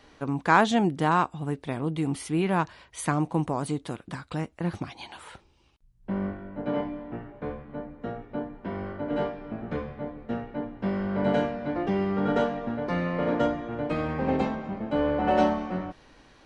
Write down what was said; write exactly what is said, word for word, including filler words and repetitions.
Kažem da ovaj preludijum svira sam kompozitor, dakle Rahmanjinov.